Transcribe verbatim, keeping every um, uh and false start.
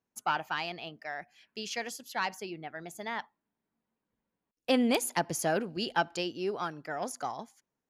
Spotify and Anchor. Be sure to subscribe so you never miss an ep. In this episode, we update you on girls golf,